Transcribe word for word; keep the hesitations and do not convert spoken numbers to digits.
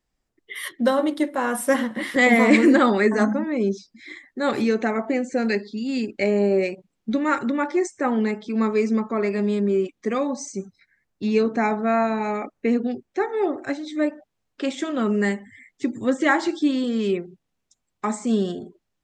Dorme que passa, o É, famoso não, ditado. exatamente. Não, e eu tava pensando aqui é, de uma, de uma questão, né, que uma vez uma colega minha me trouxe e eu tava perguntando, a gente vai questionando, né? Tipo, você acha que, assim,